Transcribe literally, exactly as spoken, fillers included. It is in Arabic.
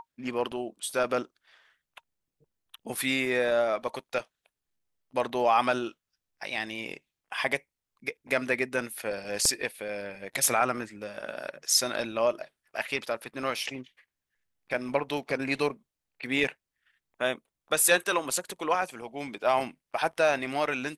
ليه برضو مستقبل. وفي آه، باكوتا برضو عمل يعني حاجات ج- جامدة جدا في س- في كأس العالم ال- السنة اللي هو الأخير بتاع ألفين واتنين وعشرين. كان برضو كان ليه دور كبير، فاهم. بس انت لو مسكت كل واحد في الهجوم بتاعهم، فحتى نيمار اللي